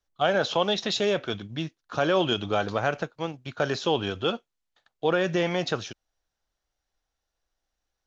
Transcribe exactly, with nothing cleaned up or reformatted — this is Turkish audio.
Aynen, sonra işte şey yapıyorduk. Bir kale oluyordu galiba. Her takımın bir kalesi oluyordu. Oraya değmeye çalışıyorduk.